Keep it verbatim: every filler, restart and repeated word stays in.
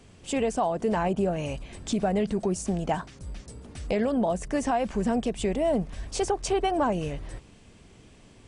캡슐에서 얻은 아이디어에 기반을 두고 있습니다. 앨런 머스크사의 부산 캡슐은 시속 칠백 마일,